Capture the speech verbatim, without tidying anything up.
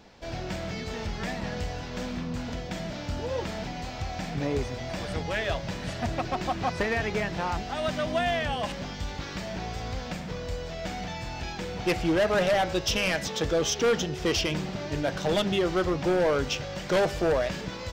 Amazing. I was a whale. Say that again, Tom. I was a whale. If you ever have the chance to go sturgeon fishing in the Columbia River Gorge, go for it.